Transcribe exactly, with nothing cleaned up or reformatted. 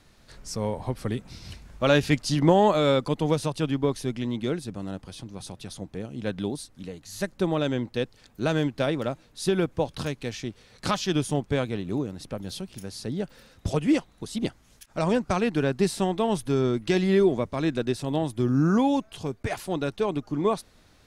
So hopefully. Voilà, effectivement, euh, quand on voit sortir du box Glen Eagles, eh ben on a l'impression de voir sortir son père. Il a de l'os, il a exactement la même tête, la même taille. Voilà, c'est le portrait caché, craché de son père Galileo, et on espère bien sûr qu'il va se saillir produire aussi bien. Alors on vient de parler de la descendance de Galileo, on va parler de la descendance de l'autre père fondateur de Coolmore.